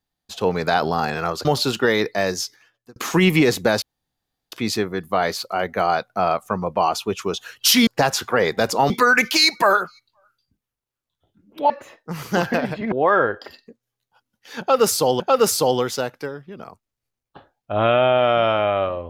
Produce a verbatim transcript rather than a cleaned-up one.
told me that line, and I was like, almost as great as the previous best piece of advice I got uh, from a boss, which was cheap. That's great. That's on keeper to keeper. What? Where did you work? Oh, the solar, oh, the solar sector, you know. Oh.